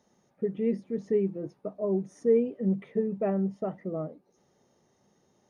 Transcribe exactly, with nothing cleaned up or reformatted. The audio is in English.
produced receivers for old C and Ku band satellites.